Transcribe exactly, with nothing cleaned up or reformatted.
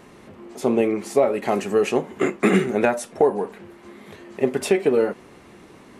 something slightly controversial, and that's port work. In particular,